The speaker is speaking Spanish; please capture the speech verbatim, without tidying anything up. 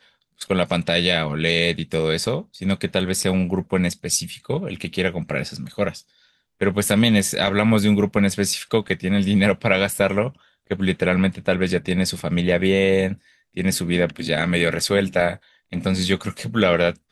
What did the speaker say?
pues, con la pantalla O L E D y todo eso, sino que tal vez sea un grupo en específico el que quiera comprar esas mejoras. Pero pues también es, hablamos de un grupo en específico que tiene el dinero para gastarlo, que pues, literalmente tal vez ya tiene su familia bien, tiene su vida pues ya medio resuelta. Entonces yo creo que la verdad